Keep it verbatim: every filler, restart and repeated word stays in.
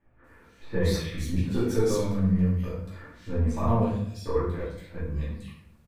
Вся эта частица этого момента занималась только одним.